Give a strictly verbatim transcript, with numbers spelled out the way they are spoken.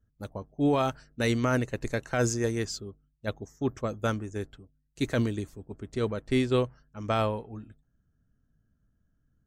na kwa kuwa na imani katika kazi ya Yesu ya kufutwa dhambi zetu kikamilifu kupitia ubatizo ambao